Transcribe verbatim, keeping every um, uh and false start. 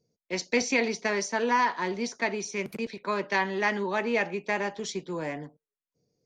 Espezialista bezala, aldizkari zientifikoetan lan ugari argitaratu zituen.